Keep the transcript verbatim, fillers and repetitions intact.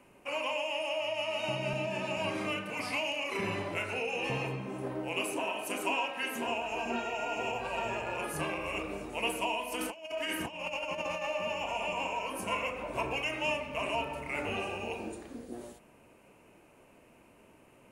Capo del mondo l'altre